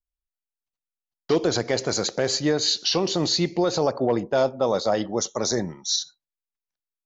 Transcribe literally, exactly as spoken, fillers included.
Totes aquestes espècies són sensibles a la qualitat de les aigües presents.